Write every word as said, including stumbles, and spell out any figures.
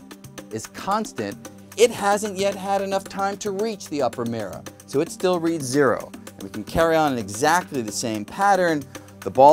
is constant, it hasn't yet had enough time to reach the upper mirror, so it still reads zero. And we can carry on in exactly the same pattern. The ball